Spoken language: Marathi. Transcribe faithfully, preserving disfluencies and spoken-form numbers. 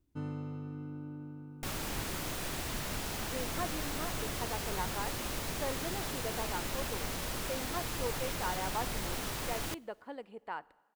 जेव्हा जेव्हा एखादा कलाकार सर्जनशीलता दाखवतो तेव्हा श्रोते टाळ्या वाजवून त्याची दखल घेतात.